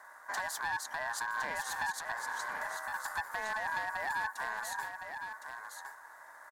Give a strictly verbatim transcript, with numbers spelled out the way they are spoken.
Test, test, test, test, test, test, test, test, test, test, test, test, test,